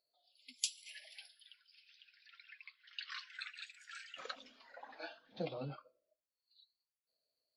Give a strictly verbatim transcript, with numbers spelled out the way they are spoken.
再找找。